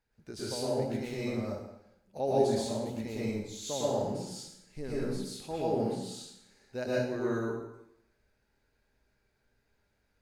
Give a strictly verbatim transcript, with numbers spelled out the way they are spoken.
This, this psalm became, uh, all these songs became songs, hymns, poems that, that were